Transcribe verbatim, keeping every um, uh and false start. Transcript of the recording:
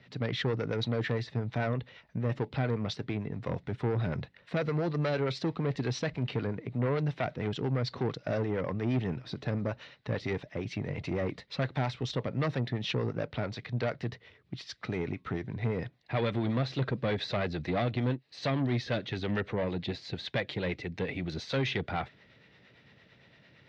to make sure that there was no trace of him found, and therefore planning must have been involved beforehand. Furthermore, the murderer still committed a second killing, ignoring the fact that he was almost caught earlier on the evening of September thirtieth, eighteen eighty-eight. Psychopaths will stop at nothing to ensure that their plans are conducted, which is clearly proven here. However, we must look at both sides of the argument. Some researchers and ripperologists have speculated that he was a sociopath,